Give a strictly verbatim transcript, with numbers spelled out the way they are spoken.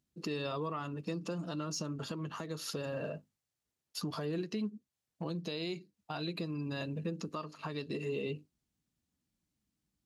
عبارة عن انك انت انا مثلا بخمن حاجة في في مخيلتي، وانت ايه عليك ان انك انت تعرف الحاجة دي هي ايه.